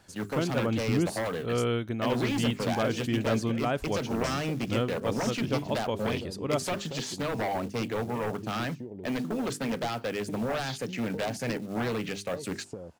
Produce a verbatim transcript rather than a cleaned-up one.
Ihr könnt aber nicht müsst, äh, genauso wie zum Beispiel dann so ein Live-Watch, ne, was natürlich auch ausbaufähig ist, oder?